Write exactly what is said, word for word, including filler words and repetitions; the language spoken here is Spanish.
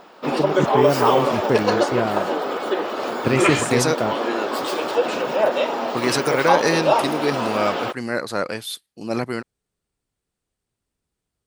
Es como que estoy ganando una experiencia trescientos sesenta. Porque esa carrera eh, entiendo que es nueva, es primera, o sea, es una de las primeras